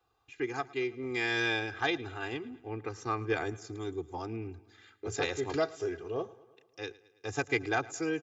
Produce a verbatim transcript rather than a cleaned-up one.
Spiel gehabt gegen äh, Heidenheim und das haben wir eins zu null gewonnen. Das hat ja erstmal geglatzelt, oder? Äh, es hat geglatzelt.